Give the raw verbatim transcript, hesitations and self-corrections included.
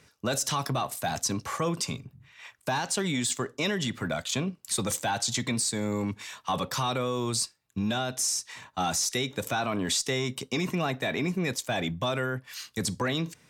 Let's talk about fats and protein. Fats are used for energy production. So the fats that you consume, avocados, nuts, uh, steak, the fat on your steak, anything like that, anything that's fatty, butter, it's brain